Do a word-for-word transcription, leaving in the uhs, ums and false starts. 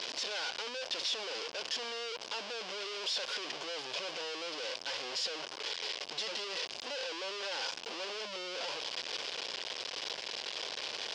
Tra ame tochimo atumi aboboyem Sacred Grove hodan no ye ahensem gidi ne emena na womu aho